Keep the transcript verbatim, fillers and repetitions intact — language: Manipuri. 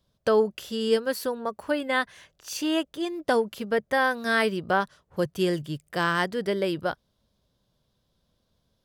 ꯇꯧꯈꯤ ꯑꯃꯁꯨꯡ ꯃꯈꯣꯏꯅ ꯆꯦꯛ ꯏꯟ ꯇꯧꯈꯤꯕꯇ ꯉꯥꯏꯔꯤꯕ ꯍꯣꯇꯦꯜꯒꯤ ꯀꯥ ꯑꯗꯨꯗ ꯂꯩꯕ